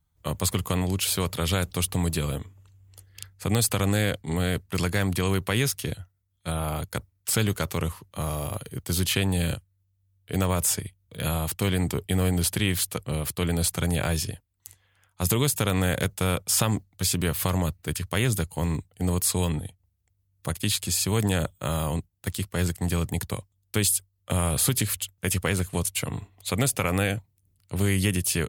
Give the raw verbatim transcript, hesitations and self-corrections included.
поскольку оно лучше всего отражает то, что мы делаем. С одной стороны, мы предлагаем деловые поездки, целью которых это изучение инноваций в той или иной индустрии, в той или иной стране Азии. А с другой стороны, это сам по себе формат этих поездок, он инновационный. Фактически сегодня он, таких поездок не делает никто. То есть суть их, этих поездок вот в чем. С одной стороны, вы едете